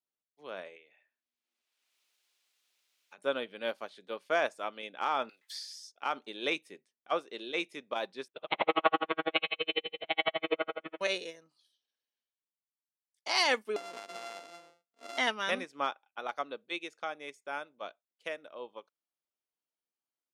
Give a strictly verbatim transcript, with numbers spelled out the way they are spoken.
Wait. I don't even know if I should go first. I mean, I'm I'm elated. I was elated by just waiting. Every yeah, man. Ken is my like I'm the biggest Kanye stan, but Ken over